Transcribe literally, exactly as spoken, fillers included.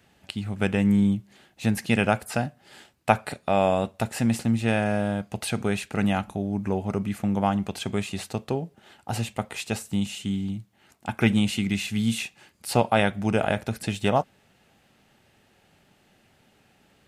takého vedení ženské redakce, tak, uh, tak si myslím, že potřebuješ pro nějakou dlouhodobý fungování, potřebuješ jistotu a jsi pak šťastnější a klidnější, když víš, co a jak bude a jak to chceš dělat.